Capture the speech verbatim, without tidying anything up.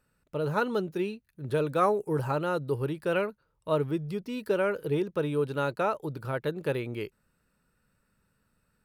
प्रधानमंत्री जलगांव उढ़ाना दोहरीकरण और विद्युतीकरण रेल परियोजना का उद्घाटन करेंगे